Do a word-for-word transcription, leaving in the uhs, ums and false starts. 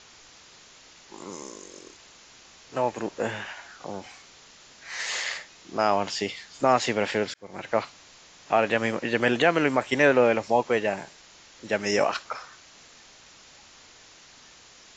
No, eh, oh. No, bueno, sí. No, sí, prefiero el supermercado. Ahora ya me, ya me, ya me lo imaginé de lo de los mocos y ya, ya me dio asco.